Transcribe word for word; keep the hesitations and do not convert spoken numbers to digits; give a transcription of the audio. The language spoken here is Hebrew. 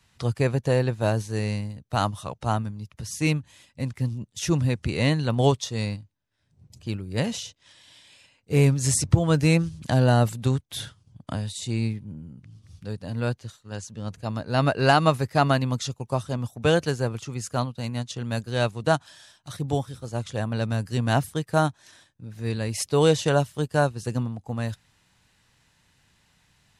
הרכבת האלה, ואז פעם אחר פעם הם נתפסים. אין כאן שום happy end, למרות שכאילו יש. זה סיפור מדהים על העבדות, שהיא, לא יודע, אני לא יודעת איך להסביר עד כמה, למה, למה וכמה אני מרגישה כל כך מחוברת לזה, אבל שוב הזכרנו את העניין של מהגרי העבודה. החיבור הכי חזק שלה היה למהגרים מאפריקה, ולהיסטוריה של אפריקה, וזה גם המקום היחיד.